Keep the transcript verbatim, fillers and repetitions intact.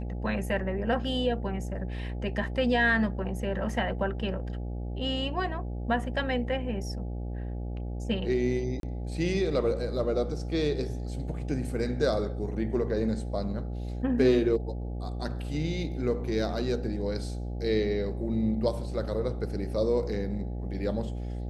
Pueden ser de biología, pueden ser de castellano, pueden ser, o sea, de cualquier otro. Y bueno, básicamente es eso. Sí. Eh, sí, la, la verdad es que es, es un poquito diferente al currículo que hay en España, uh-huh. pero aquí lo que hay, ya te digo, es eh, un, tú haces la carrera especializado en, diríamos,